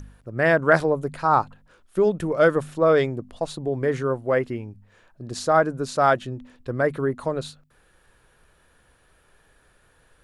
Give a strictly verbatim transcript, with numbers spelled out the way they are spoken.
The mad rattle of the cart filled to overflowing the possible measure of waiting, and decided the sergeant to make a reconnaissance.